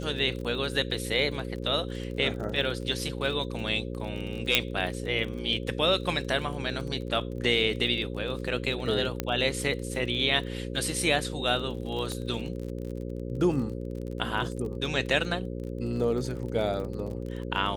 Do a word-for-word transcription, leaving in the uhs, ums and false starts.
de juegos de P C más que todo, eh, pero yo sí juego como en, con Game Pass. Eh, mi, te puedo comentar más o menos mi top de, de videojuegos. Creo que uno de los cuales sería, no sé si has jugado vos Doom. Doom. Ajá. Doom. Doom Eternal. No los he jugado, no. Ah,